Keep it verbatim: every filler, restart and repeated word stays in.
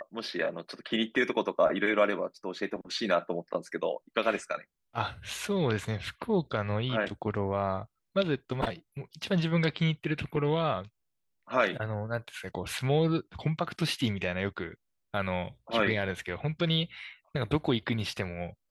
もし、あの、ちょっと気に入ってるとことかいろいろあれば、ちょっと教えてほしいなと思ったんですけど、いかがですかね。あ、そうですね。福岡のいいはい。ところは、まず、えっと、まあ、もう一番自分が気に入ってるところは、はい。あの、なんていうんですか、こう、スモール、コンパクトシティみたいなよく、あの、表はい。現あるんですけど、本当になんかどこ行くにしても、